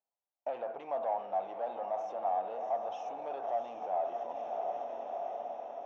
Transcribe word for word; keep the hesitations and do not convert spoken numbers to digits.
È la prima donna a livello nazionale ad assumere tale incarico.